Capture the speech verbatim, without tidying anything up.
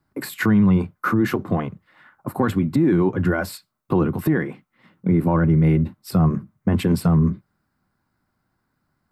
extremely crucial point. Of course, we do address political theory. We've already made some, mentioned some